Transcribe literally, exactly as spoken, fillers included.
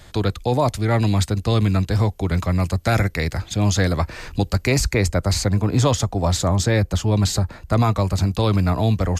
Valtuudet ovat viranomaisten toiminnan tehokkuuden kannalta tärkeitä, se on selvä. Mutta keskeistä tässä niin kuin isossa kuvassa on se, että Suomessa tämänkaltaisen toiminnan on perustettu